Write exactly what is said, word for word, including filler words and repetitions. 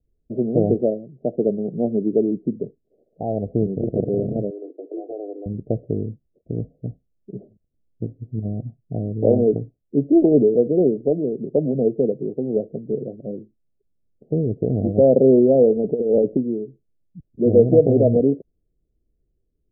Hace un momento, sí. ya, ya fue cuando no es me picó el bichito. Ah, bueno, sí, sí, sí, y qué bueno, me acuerdo que jugamos, jugamos una vez sola, pero jugamos bastante de las madres. Sí, sí, estaba re odiado, me acuerdo, así que lo que hacíamos era morir